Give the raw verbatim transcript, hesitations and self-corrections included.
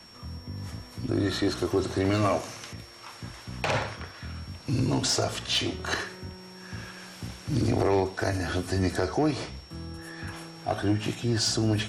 Да здесь есть какой-то криминал. Ну, Савчук. Невролог, конечно, ты никакой. А ключики из сумочки